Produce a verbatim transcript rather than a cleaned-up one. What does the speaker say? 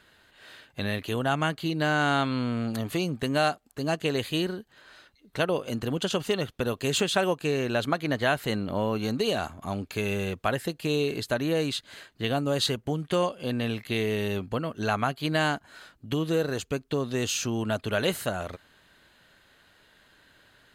en el que una máquina, en fin, tenga, tenga que elegir, claro, entre muchas opciones, pero que eso es algo que las máquinas ya hacen hoy en día, aunque parece que estaríais llegando a ese punto en el que, bueno, la máquina dude respecto de su naturaleza.